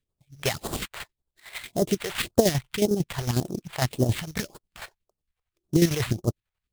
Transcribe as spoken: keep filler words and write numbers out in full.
Ja. Jag tycker spöken med talang för att lösa brott. Nu lyssnar på